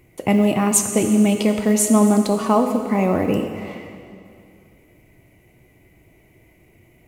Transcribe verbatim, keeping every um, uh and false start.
And we ask that you make your personal mental health a priority.